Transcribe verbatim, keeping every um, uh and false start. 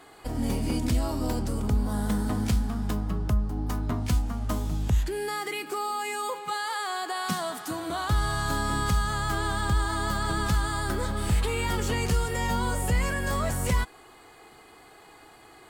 Не від нього дурман. Над рікою падав туман. Я вже йду, не озирнуся.